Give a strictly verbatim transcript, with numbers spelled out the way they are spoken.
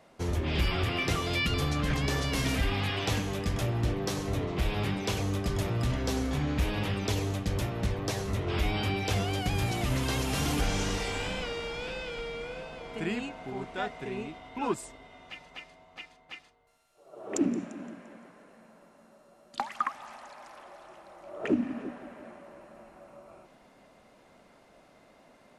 tri puta tri plus.